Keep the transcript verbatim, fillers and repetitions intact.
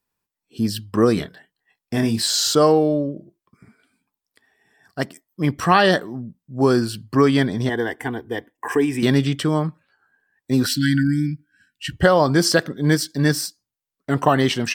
He's brilliant. And he's so, like, I mean, Pryor was brilliant and he had that kind of, that crazy energy to him. And he was slaying the room. Chappelle in this second, in this, in this incarnation of